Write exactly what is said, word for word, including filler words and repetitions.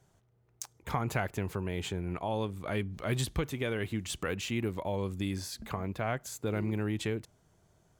contact information and all of I I just put together a huge spreadsheet of all of these contacts that I'm going to reach out to.